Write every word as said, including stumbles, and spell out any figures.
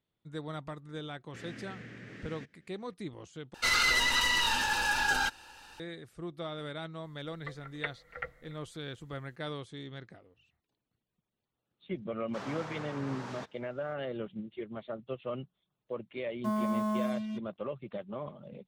de buena parte de la cosecha. Pero ¿qué, qué motivos? Eh, fruta de verano, melones y sandías en los eh, supermercados y mercados. Sí, por los motivos vienen más que nada, eh, los inicios más altos son porque hay inclemencias climatológicas, ¿no? Eh,